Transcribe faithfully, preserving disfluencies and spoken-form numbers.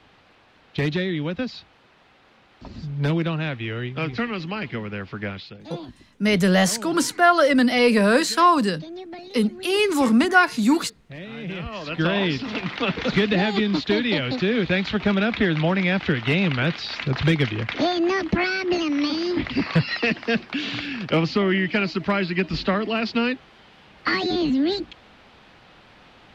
J J, are you with us? No, we don't have you. Are you... Uh, turn on his mic over there, for gosh sake. Met de les komen spellen in mijn eigen huishouden. In één voormiddag joeg... Hey, it's great. Awesome. It's good to have you in the studio, too. Thanks for coming up here the morning after a game. That's that's big of you. Hey, no problem, man. Oh, so were you kind of surprised to get the start last night? Oh, yes, Rick.